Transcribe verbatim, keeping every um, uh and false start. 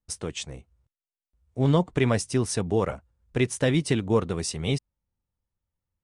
Восточный. У ног примостился Бора, представитель гордого семейства.